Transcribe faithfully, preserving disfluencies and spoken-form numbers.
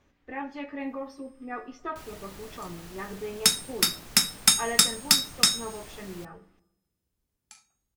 Wprawdzie kręgosłup miał istotnie potłuczony, jakby nie swój, ale ten ból stopniowo przemijał.